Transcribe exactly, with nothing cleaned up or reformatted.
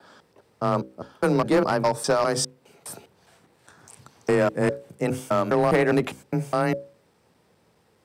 Um, I give myself a, a, in um, indicator